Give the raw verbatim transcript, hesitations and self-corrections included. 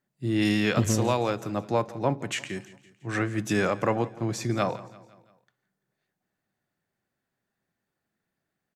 и Мгм. отсылала это на плату лампочки уже в виде обработанного сигнала.